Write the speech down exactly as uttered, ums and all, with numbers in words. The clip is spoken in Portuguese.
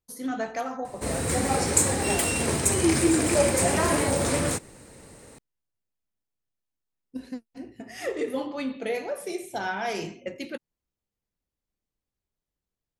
por cima daquela roupa. E vão para o emprego assim, sai. É tipo